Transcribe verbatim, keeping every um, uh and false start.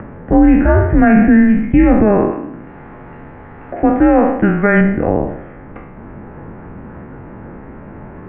When it comes to my turn, you steal about quarter of the rest of